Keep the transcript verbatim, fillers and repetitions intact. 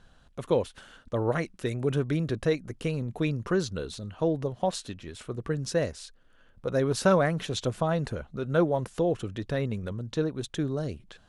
Of course, the right thing would have been to take the king and queen prisoners and hold them hostages for the princess, but they were so anxious to find her that no one thought of detaining them until it was too late.